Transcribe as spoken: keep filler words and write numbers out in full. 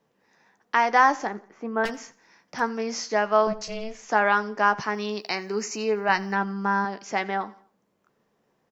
Ida Simmons, Thamizhavel G Sarangapani and Lucy Ratnammah Samuel